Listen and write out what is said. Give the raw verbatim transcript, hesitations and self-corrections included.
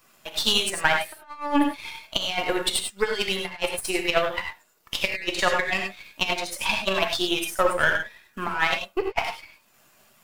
my keys and my phone, and it would just really be nice to be able to carry children and just hang my keys over my neck.